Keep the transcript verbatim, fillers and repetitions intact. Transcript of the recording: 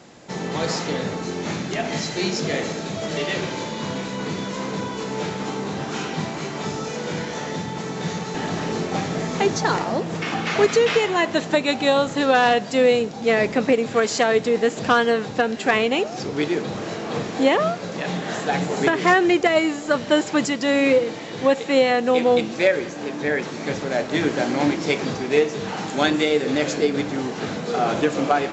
Ice skate. Yep. Speed skate. They do. Hey Charles, would you get like the figure girls who are doing, you know, competing for a show do this kind of um, training? That's what we do. Yeah? Yeah, it's like what we so do. How many days of this would you do with their normal? It, it varies, it varies because what I do is I normally take them through this. One day, the next day we do uh, different body